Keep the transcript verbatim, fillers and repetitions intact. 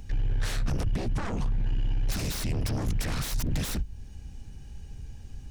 And the people, they seem to have just disappeared.